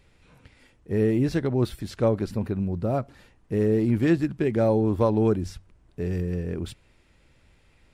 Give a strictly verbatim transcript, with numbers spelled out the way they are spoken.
É, esse arcabouço fiscal que eles estão querendo mudar, é, em vez de ele pegar os valores, é, os